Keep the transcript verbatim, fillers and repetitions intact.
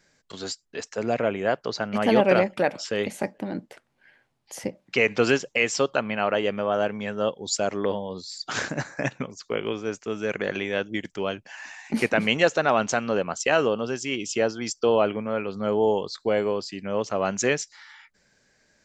pues es, esta es la realidad, o sea, no Esta hay es la otra. realidad, claro, Sí. exactamente. Sí. Que entonces eso también ahora ya me va a dar miedo usar los, los juegos estos de realidad virtual, que también ya están avanzando demasiado. No sé si, si has visto alguno de los nuevos juegos y nuevos avances,